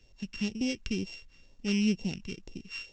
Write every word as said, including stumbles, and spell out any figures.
I can't be at peace when you can't be at peace.